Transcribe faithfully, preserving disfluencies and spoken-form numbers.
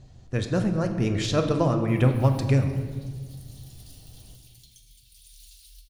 There's nothing like being shoved along when you don't want to go.